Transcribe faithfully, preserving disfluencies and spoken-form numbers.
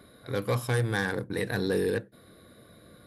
แล้วก็ค่อยมาแบบ Red Alert